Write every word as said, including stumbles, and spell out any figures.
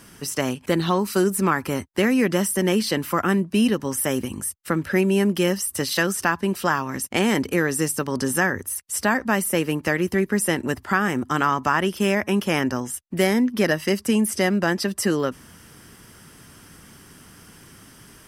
Day than Whole Foods Market. They're your destination for unbeatable savings. From premium gifts to show-stopping flowers and irresistible desserts. Start by saving thirty-three percent with Prime on all body care and candles. Then get a fifteen-stem bunch of tulips.